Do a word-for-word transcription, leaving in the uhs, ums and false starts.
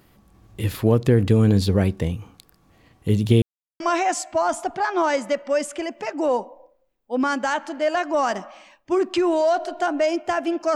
if what they're doing is the right thing. It gave uma resposta para nós depois que ele pegou o mandato dele agora, porque o outro também estava encostado.